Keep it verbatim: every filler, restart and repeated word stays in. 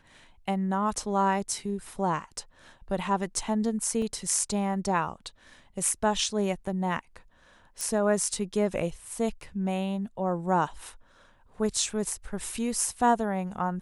and not lie too flat, but have a tendency to stand out, especially at the neck, so as to give a thick mane or ruff, which with profuse feathering on